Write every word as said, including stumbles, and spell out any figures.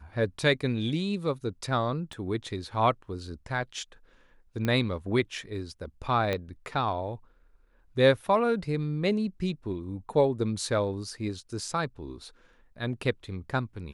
had taken leave of the town to which his heart was attached, the name of which is the Pied Cow, there followed him many people who called themselves his disciples, and kept him company.